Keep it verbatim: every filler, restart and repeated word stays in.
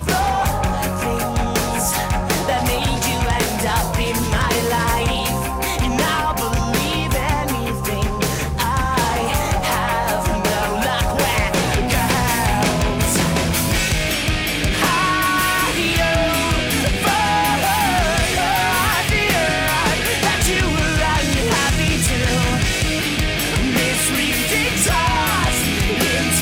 things that made you end up in my life, and I'll believe anything. I have no luck with girls. I feel that you were unhappy too. This leads